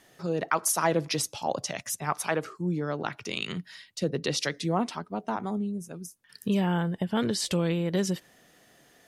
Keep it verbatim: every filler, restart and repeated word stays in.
outside of just politics and outside of who you're electing to the district. Do you want to talk about that, Melanie? That was... Yeah, I found a story. It is a